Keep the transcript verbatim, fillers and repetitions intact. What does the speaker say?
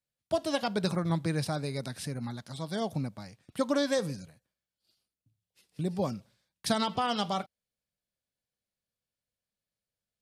Πότε δεκαπέντε χρονών πήρες άδεια για ταξί, ρε μαλάκα? Στο Θεό έχουνε πάει. Ποιο κοροϊδεύεις, ρε? Λοιπόν, ξαναπάω να παρκάρω.